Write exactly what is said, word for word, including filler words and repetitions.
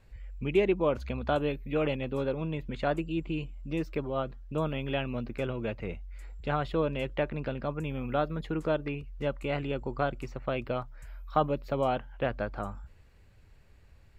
Media reports के मुताबिक जोड़े ने दो हज़ार उन्नीस में शादी की थी, जिसके बाद दोनों इंग्लैंड मुंतकिल हो गए थे, जहां शोहर ने एक टेक्निकल कंपनी में मुलाजमत शुरू कर दी, जबकि अहलिया को घर की सफाई का खबत सवार रहता था।